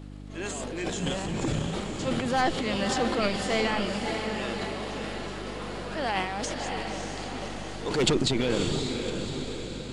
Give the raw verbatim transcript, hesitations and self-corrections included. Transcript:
Ne düşünüyorsun? Çok güzel filmdi, çok komik, eğlendim. Bu kadar yani, başka bir şey. Okey, çok teşekkür ederim.